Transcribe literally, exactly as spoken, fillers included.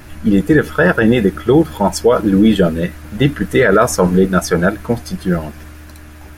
Il était le frère aîné de Claude-François Louis Jeannet, député à l'Assemblée nationale constituante.